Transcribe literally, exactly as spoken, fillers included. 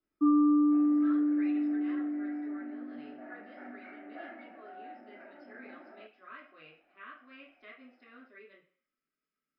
Concrete is renowned for its durability. For this reason, many people use this material to make driveways, pathways, stepping stones, or even